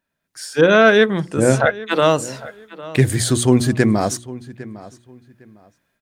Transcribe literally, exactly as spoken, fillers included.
Ja, eben, das Ja. sagt mir das. Ja, wieso sollen sie den Mas